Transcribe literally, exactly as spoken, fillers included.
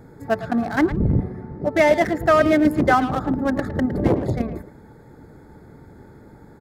Wat gaan nie aan? Op die huidige stadium is die damp agt en twintig komma twee persent